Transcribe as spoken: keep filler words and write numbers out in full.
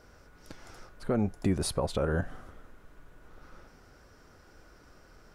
Let's go ahead and do the spell stutter.